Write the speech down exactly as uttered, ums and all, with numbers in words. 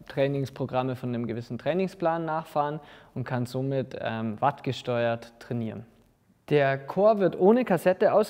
Trainingsprogramme von einem gewissen Trainingsplan nachfahren und kann somit ähm, wattgesteuert trainieren. Der Core wird ohne Kassette ausgeführt.